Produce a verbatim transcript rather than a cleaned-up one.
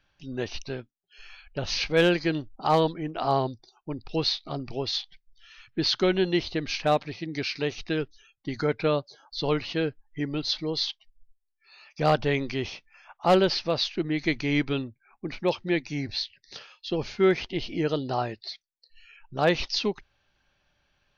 Nächte, das Schwelgen Arm in Arm und Brust an Brust. Missgönne nicht dem sterblichen Geschlechte die Götter solche Himmelslust? Ja, denk ich, alles, was du mir gegeben und noch mir gibst, so fürcht ich ihren Neid. Leicht zuckt